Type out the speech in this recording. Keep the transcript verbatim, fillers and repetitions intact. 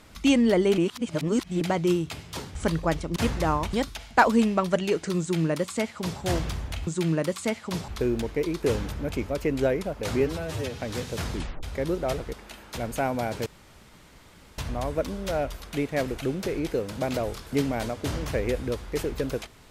Tiên là lê lý ngữ gì ba D. Phần quan trọng tiếp đó nhất, tạo hình bằng vật liệu thường dùng là đất sét không khô. Dùng là đất sét không khô. Từ một cái ý tưởng nó chỉ có trên giấy thôi để biến nó thành hiện thực. Cái bước đó là cái làm sao mà nó vẫn đi theo được đúng cái ý tưởng ban đầu nhưng mà nó cũng thể hiện được cái sự chân thực.